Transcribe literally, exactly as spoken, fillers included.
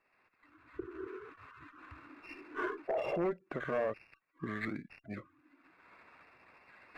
Хоть раз в жизни.